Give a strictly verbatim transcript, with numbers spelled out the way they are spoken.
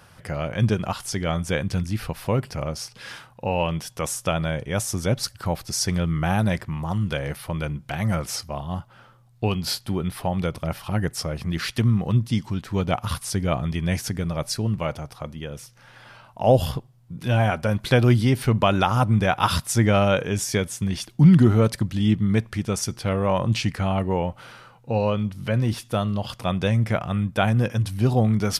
Ende den achtzigern sehr intensiv verfolgt hast und dass deine erste selbst gekaufte Single Manic Monday von den Bangles war und du in Form der drei Fragezeichen die Stimmen und die Kultur der achtziger an die nächste Generation weiter tradierst. Auch naja, dein Plädoyer für Balladen der achtziger ist jetzt nicht ungehört geblieben mit Peter Cetera und Chicago. Und wenn ich dann noch dran denke an deine Entwirrung des